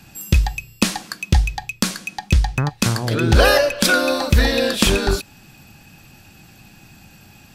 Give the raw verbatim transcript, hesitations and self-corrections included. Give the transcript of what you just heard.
Electrovicious.